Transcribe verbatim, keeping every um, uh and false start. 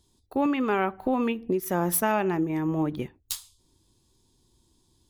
Kumi mara kumi ni sawasawa na mia moja.